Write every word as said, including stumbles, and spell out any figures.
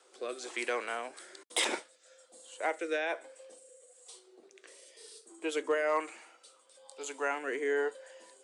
plugs if you don't know. After that, there's a ground. There's a ground right here.